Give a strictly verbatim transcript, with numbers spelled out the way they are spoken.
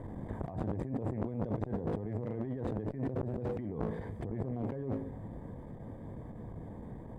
a setecientos cincuenta pesetas, chorizo Revilla setecientas pesetas kilo, chorizo Moncayo